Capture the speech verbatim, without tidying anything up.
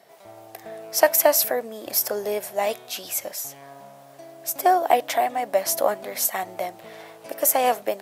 Success for me is to live like Jesus. Still, I try my best to understand them because I have been